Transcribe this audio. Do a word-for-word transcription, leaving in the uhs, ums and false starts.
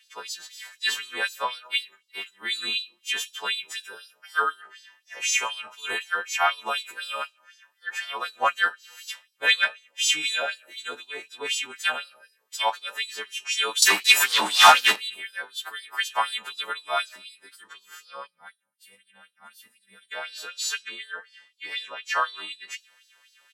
toys. If you are throwing away, if you really just toy with your hair, you're showing you with your shiny light when you you feel like wonder. When she was, uh, you know, the way, the way she was telling you, talking of things that was so, so different, so hard to be here, that was great. Responding to delivered lies from you, like, you're really feeling like, you know, honestly, you guys, uh, subduing your, you know, like, Charlie,